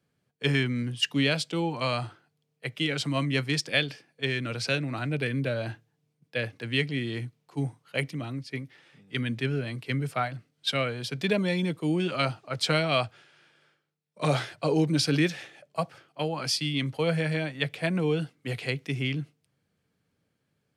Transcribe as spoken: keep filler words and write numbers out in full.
Øhm, skulle jeg stå og agere, som om jeg vidste alt, øh, når der sad nogle andre derinde, der, der, der virkelig kunne rigtig mange ting? Jamen, det ved jeg er en kæmpe fejl. Så, øh, så det der med at egentlig gå ud og, og tørre og, og, og åbne sig lidt op over at sige, jamen prøv her her, jeg kan noget, men jeg kan ikke det hele.